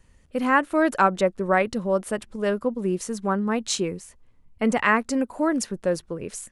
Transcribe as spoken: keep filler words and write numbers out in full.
It had for its object the right to hold such political beliefs as one might choose, and to act in accordance with those beliefs.